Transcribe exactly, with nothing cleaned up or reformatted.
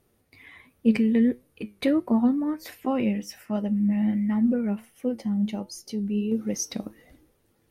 It took almost four years for the number of full-time jobs to be restored.